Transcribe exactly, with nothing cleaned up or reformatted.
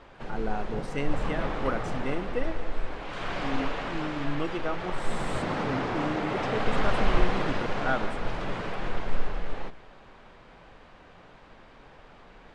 a la docencia por accidente. Y no llegamos, en muchos casos no llegamos ni preparados.